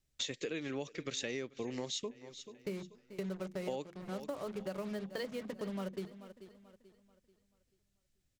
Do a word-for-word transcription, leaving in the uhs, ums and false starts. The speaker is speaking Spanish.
O sea, estar en el bosque perseguido por un oso. Sí, siendo perseguido o, por un oso, o que te rompen tres dientes con un martillo.